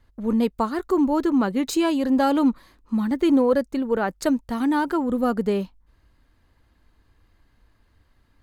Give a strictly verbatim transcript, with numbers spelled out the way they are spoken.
உன்னைப் பார்க்கும்போது மகிழ்ச்சியா இருந்தாலும் மனதின் ஓரத்தில் ஒரு அச்சம் தானாக உருவாகுதே